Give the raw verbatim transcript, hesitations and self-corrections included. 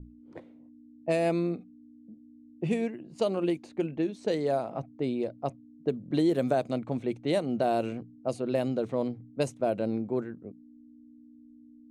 Um, hur sannolikt skulle du säga att det, att det blir en väpnad konflikt igen där alltså länder från västvärlden går